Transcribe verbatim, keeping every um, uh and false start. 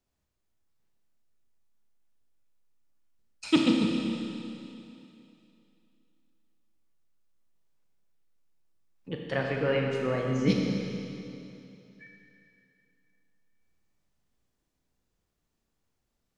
El tráfico de influencia.